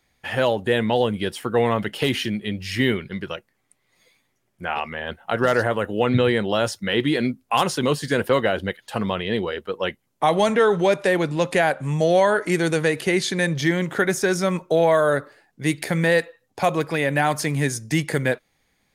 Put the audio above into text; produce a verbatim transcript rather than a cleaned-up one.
hell Dan Mullen gets for going on vacation in June and be like, nah, man, I'd rather have like one million less maybe. And honestly, most of these N F L guys make a ton of money anyway, but like, I wonder what they would look at more, either the vacation in June criticism or the commit publicly announcing his decommit